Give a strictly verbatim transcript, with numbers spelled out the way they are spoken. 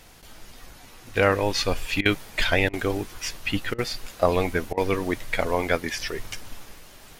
There are also a few Kyangonde speakers along the border with Karonga district.